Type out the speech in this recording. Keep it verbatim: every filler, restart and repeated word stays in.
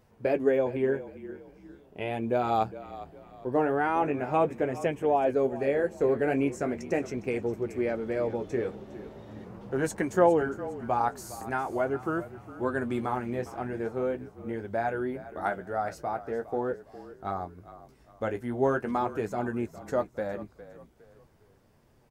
bed rail here, and uh, we're going around, and the hub's going to centralize over there, so we're going to need some extension cables, which we have available too. So this controller box is not weatherproof. We're going to be mounting this under the hood near the battery. I have a dry spot there for it. Um, but if you were to mount this underneath the truck bed,